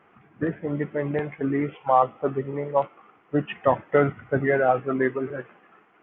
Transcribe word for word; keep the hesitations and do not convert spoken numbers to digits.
This independent release marked the beginning of Witch Doctor's career as a label head.